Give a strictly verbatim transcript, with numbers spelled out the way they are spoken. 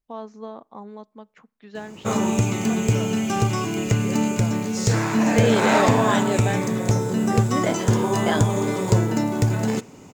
fazla anlatmak çok güzelmiş gibi anlatmak da bir açıdan Değil, evet. Bence ben de onu düşünüyorum. Bir de ya